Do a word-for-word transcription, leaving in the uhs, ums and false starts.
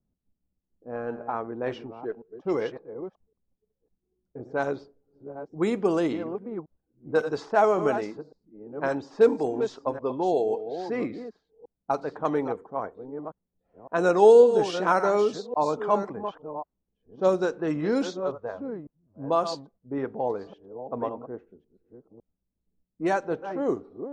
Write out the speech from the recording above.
and our relationship to it, it says, we believe that the ceremonies and symbols of the law cease at the coming of Christ, and that all the shadows are accomplished, so that the use of them must be abolished among Christians. Yet the truth